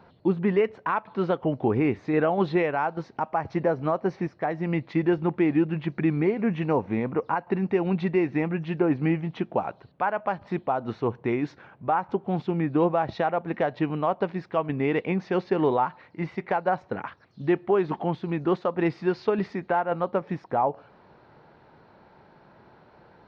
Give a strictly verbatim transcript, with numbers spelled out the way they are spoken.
Os bilhetes aptos a concorrer serão gerados a partir das notas fiscais emitidas no período de primeiro de novembro a trinta e um de dezembro de dois mil e vinte e quatro. Para participar dos sorteios, basta o consumidor baixar o aplicativo Nota Fiscal Mineira em seu celular e se cadastrar. Depois, o consumidor só precisa solicitar a nota fiscal